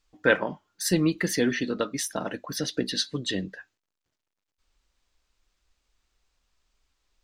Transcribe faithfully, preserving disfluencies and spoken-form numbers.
Però, se Mick sia riuscito ad avvistare questa specie sfuggente.